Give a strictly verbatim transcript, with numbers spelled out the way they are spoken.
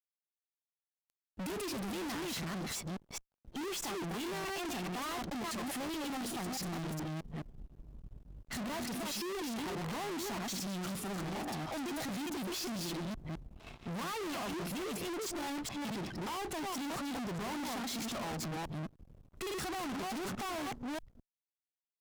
Dit is het winnaarshuis. Hier staat de winnaar en zijn kaart om het trofee in ontvangst te nemen. Gebruik de versiering van de woonzaak die je gevonden hebt om dit gebied te beslissingen. Waar je ook wilt in het spel, heb je altijd terug om de bonusacties te openen. Klik gewoon op terugkomen.